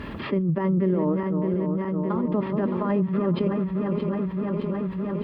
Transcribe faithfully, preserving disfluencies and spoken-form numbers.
in Bangalore. Out of the five projects